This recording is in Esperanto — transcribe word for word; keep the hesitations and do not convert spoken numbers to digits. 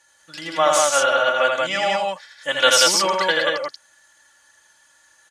Limas uh, Banio and the Sudo